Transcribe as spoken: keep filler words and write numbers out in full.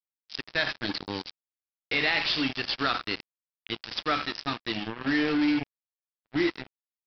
success principles, it actually disrupted. It disrupted something really, really